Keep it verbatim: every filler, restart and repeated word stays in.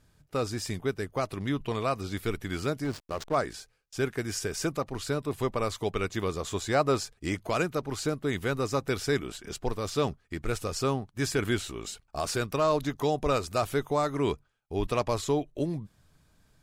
e cinquenta e quatro mil toneladas de fertilizantes, das quais cerca de sessenta por cento foi para as cooperativas associadas e quarenta por cento em vendas a terceiros, exportação e prestação de serviços. A central de compras da FECOAGRO ultrapassou um